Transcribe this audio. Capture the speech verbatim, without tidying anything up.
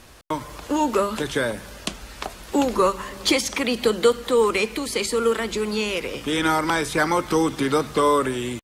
Ugo. Che c'è? Ugo, c'è scritto dottore e tu sei solo ragioniere. Pino, ormai siamo tutti dottori.